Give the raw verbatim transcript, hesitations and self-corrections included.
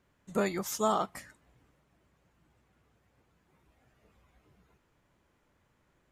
But your flock.